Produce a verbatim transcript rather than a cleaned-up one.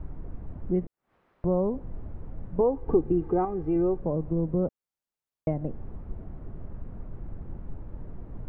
with global, both could be ground zero for a global epidemic.